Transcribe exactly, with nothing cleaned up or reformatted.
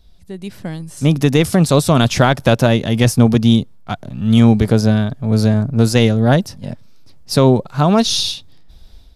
The difference. Make the difference also on a track that I, I guess nobody uh, knew because uh, it was a uh, Losail, right? Yeah. So how much